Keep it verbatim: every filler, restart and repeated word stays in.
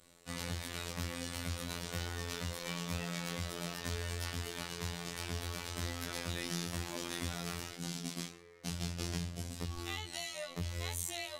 É meu, é seu,